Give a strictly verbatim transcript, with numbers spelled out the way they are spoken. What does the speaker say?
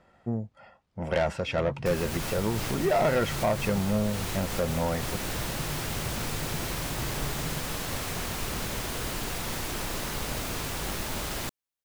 vrea să-și alăpteze vițelușul, iarăși face munte, însă noi putem.